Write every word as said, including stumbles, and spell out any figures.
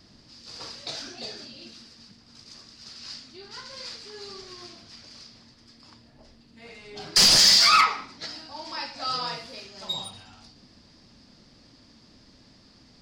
Haley, do you happen to... Hey. Oh my God, Caitlin. Come on now.